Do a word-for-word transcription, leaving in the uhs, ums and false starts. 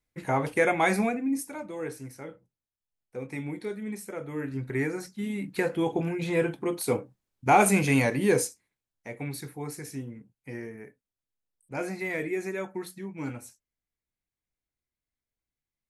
ficava que era mais um administrador, assim, sabe? Então, tem muito administrador de empresas que, que atua como um engenheiro de produção. Das engenharias, é como se fosse assim: é, das engenharias, ele é o curso de humanas.